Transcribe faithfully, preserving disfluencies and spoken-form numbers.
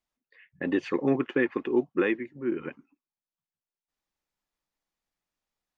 En dit zal ongetwijfeld ook blijven gebeuren.